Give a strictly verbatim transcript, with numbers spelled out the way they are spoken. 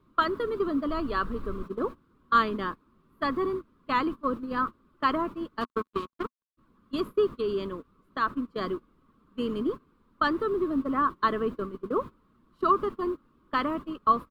పంతొమ్మిది వందల యాభై తొమ్మిదిలో ఆయన సదరన్ కాలిఫోర్నియా కరాటే అసోసియేషన్ ఎస్సీకేఏను స్థాపించారు. దీనిని పంతొమ్మిది వందల అరవై తొమ్మిదిలో షోటోకన్ కరాటే ఆఫ్